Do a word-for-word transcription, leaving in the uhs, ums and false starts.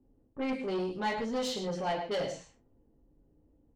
Briefly, my position is like this.